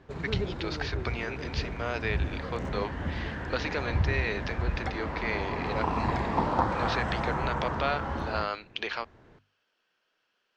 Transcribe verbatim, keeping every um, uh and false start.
pequeñitos que se ponían encima del hot dog. Básicamente tengo entendido que era como, no sé, picar una papa, la dejaban